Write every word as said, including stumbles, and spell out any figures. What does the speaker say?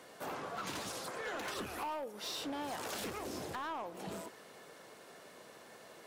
Oh, snap. Ow.